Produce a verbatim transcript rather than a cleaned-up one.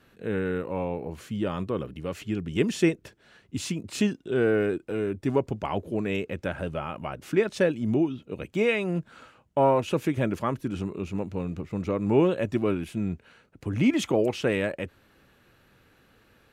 øh, og, og fire andre, eller de var fire, der blev hjemsendt i sin tid. Øh, øh, det var på baggrund af, at der havde var, var et flertal imod regeringen, og så fik han det fremstillet som, som på, en, på en sådan måde, at det var sådan politiske årsager, at